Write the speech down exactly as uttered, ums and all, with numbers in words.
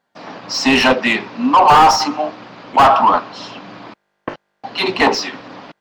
seja de, no máximo, quatro anos. O que ele quer dizer?